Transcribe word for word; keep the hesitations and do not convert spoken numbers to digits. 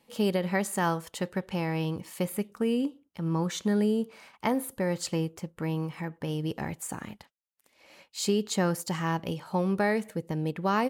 dedicated herself to preparing physically, emotionally, and spiritually to bring her baby earthside. She chose to have a home birth with a midwife